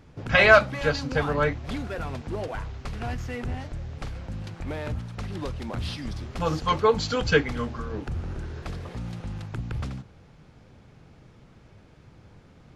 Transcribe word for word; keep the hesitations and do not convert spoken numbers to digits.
Pay up, Justin Timberlake. You bet on a blowout. Did I say that? Man, you lucky my shoes did. Motherfucker, I'm still taking your girl.